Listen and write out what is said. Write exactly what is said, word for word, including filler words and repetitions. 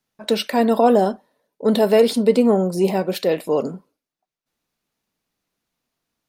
Praktisch keine Rolle, unter welchen Bedingungen sie hergestellt wurden.